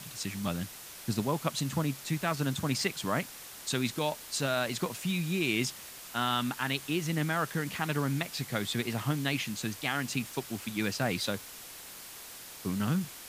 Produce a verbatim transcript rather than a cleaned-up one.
decision by then. Because the World Cup's in two thousand twenty-six, right? So he's got uh, he's got a few years, um, and it is in America and Canada and Mexico, so it is a home nation, so it's guaranteed football for U S A. So who knows?